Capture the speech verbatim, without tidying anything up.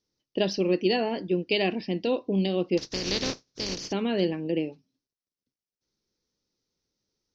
Tras su retirada, Junquera regentó un negocio hostelero en Sama de Langreo.